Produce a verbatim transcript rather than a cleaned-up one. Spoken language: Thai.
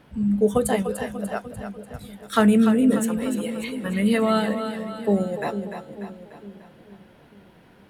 อืม กูเข้าใจ ๆ แต่แบบ คราวนี้มันไม่เหมือนสมัยเรียนไง มันไม่ใช่ว่ากูแบบ